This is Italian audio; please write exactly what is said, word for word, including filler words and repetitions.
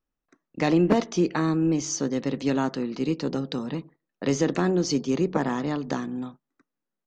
Galimberti ha ammesso di aver violato il diritto d'autore, riservandosi di riparare al danno.